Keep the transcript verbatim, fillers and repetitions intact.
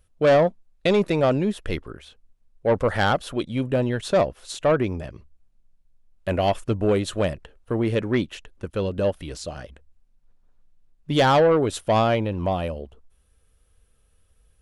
Well, anything on newspapers, or perhaps what you've done yourself, starting them. And off the boys went, for we had reached the Philadelphia side. The hour was fine and mild.